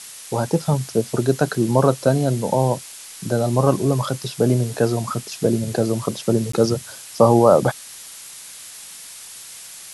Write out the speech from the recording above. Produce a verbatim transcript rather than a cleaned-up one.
وهتفهم في فرجتك المرّة التانية إنه آه، ده أنا المرّة الأولى ما خدتش بالي من كذا، وما خدتش بالي من كذا، وما خدتش بالي من كذا، فهو باح